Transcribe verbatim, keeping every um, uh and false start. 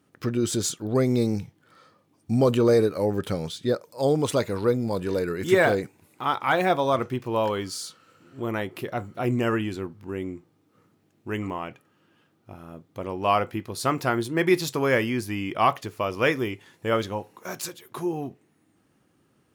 produces ringing, modulated overtones. Yeah, almost like a ring modulator. If yeah, you play. I, I have a lot of people always when I I, I never use a ring ring mod, uh, but a lot of people sometimes maybe it's just the way I use the Octafuzz lately. They always go, "That's such a cool